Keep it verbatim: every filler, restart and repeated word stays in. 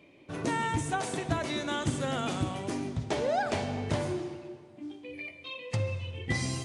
Essa cidade nação.